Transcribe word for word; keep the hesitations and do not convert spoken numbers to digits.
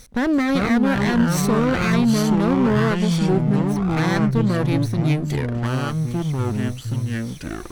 But now, Emma, I'm sorry I know no more of his movements and the motives than you do. And the motives than you do.